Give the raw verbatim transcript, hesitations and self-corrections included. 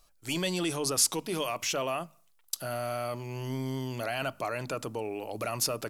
Vymenili ho za Scottyho Upshala, Um, Ryana Parenta, to bol obranca, tak